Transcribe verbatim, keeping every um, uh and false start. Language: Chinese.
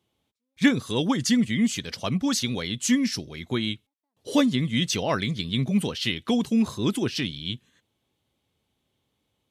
任何未经允许的传播行为均属违规。欢迎与九二零影音工作室沟通合作事宜。